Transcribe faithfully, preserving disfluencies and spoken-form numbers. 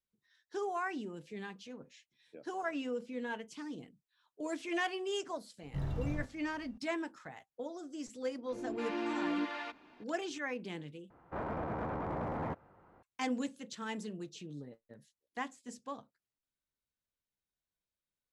Who are you if you're not Jewish? Yeah. Who are you if you're not Italian? Or if you're not an Eagles fan? Or if you're not a Democrat? All of these labels that we apply, what is your identity? And with the times in which you live. That's this book.